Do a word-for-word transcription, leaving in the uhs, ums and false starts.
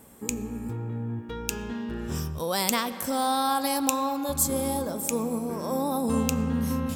When I call him on the telephone,